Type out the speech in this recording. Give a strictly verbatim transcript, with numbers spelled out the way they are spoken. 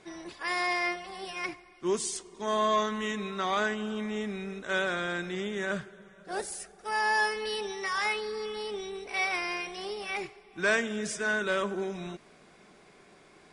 حامية تسقى من عين آنية تسقى من عين آنية ليس لهم